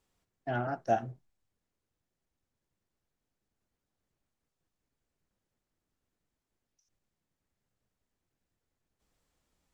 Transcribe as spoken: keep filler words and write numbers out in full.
Ah, tá.